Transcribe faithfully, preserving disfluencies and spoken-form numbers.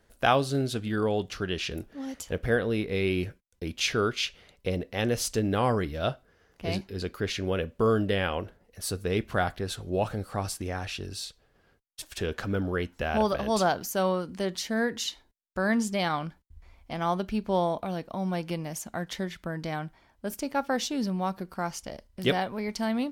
thousands of year old tradition. What? And apparently a a church in Anastenaria okay. is, is a Christian one. It burned down. And so they practice walking across the ashes to commemorate that hold, event. Hold up. So the church burns down and all the people are like, oh my goodness, our church burned down. Let's take off our shoes and walk across it. Is yep. that what you're telling me?